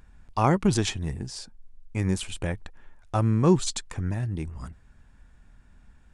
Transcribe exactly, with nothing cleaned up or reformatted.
Our position is, in this respect, a most commanding one.